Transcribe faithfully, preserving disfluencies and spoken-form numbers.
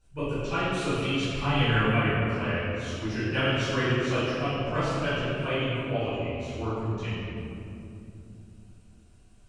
But the types of these pioneer ironclads, which had demonstrated such unprecedented fighting qualities, were continued.